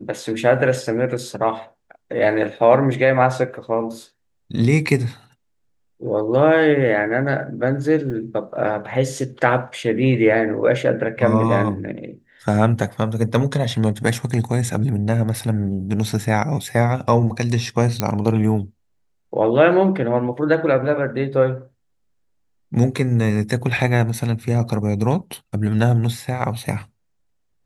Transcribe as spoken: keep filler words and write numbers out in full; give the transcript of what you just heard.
بس مش قادر استمر الصراحة. يعني الحوار مش جاي معاه سكة خالص. ليه كده؟ والله يعني أنا بنزل ببقى بحس بتعب شديد يعني، ومبقاش قادر أكمل اه، يعني. فهمتك فهمتك. انت ممكن عشان ما بتبقاش واكل كويس قبل منها مثلا بنص ساعة او ساعة، او ما اكلتش كويس على مدار اليوم. والله ممكن، هو المفروض آكل قبلها بقد إيه طيب؟ ممكن تاكل حاجة مثلا فيها كربوهيدرات قبل منها بنص ساعة او ساعة.